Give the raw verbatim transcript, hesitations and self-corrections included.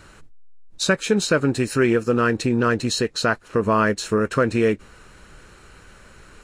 Section seventy-three of the nineteen ninety-six Act provides for a twenty-eight